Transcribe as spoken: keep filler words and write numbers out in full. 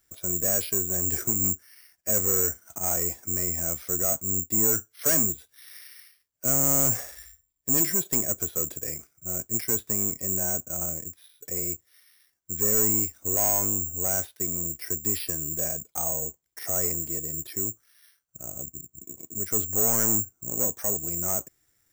and dashes and whomever I may have forgotten. Dear friends, uh, an interesting episode today. Uh, interesting in that uh, it's a very long-lasting tradition that I'll try and get into, uh, which was born, well, probably not